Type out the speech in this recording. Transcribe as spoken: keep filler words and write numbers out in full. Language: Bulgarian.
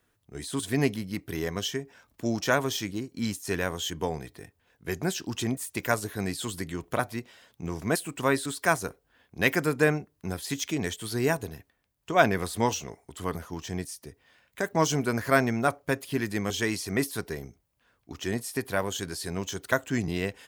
Но Исус винаги ги приемаше, получаваше ги и изцеляваше болните. Веднъж учениците казаха на Исус да ги отпрати, но вместо това Исус каза: «Нека дадем на всички нещо за ядене». «Това е невъзможно», отвърнаха учениците. «Как можем да нахраним над пет хиляди мъже и семействата им?» Учениците трябваше да се научат, както и ние,